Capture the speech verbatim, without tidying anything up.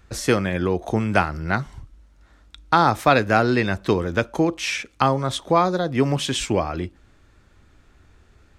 La lo condanna a fare da allenatore, da coach a una squadra di omosessuali.